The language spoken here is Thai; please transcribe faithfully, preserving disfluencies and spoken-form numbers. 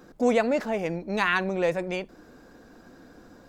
กูยังไม่เคยเห็นงานมึงเลยสักนิด